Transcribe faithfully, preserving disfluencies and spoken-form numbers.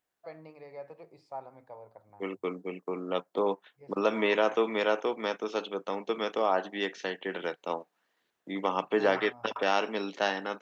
Pending रह गया था जो इस साल हमें कवर करना है। बिल्कुल, बिल्कुल। अब तो ये सब मतलब मेरा तो मेरा तो मैं तो सच बताऊँ तो मैं तो आज भी एक्साइटेड रहता हूँ कि वहाँ पे हाँ, जाके हाँ। इतना प्यार मिलता है ना